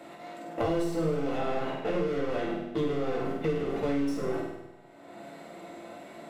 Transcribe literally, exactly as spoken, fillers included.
Also, uh, I don't know, like, you know, paper plates or